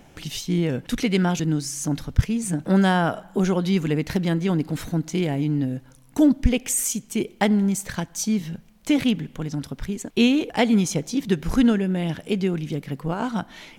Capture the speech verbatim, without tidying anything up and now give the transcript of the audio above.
simplifier toutes les démarches de nos entreprises. On a aujourd'hui, vous l'avez très bien dit, on est confronté à une complexité administrative terrible pour les entreprises. Et à l'initiative de Bruno Le Maire et de Olivia Grégoire,